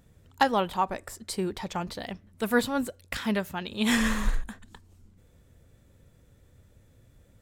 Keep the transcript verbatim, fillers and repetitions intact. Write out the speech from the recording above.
I have a lot of topics to touch on today. The first one's kind of funny.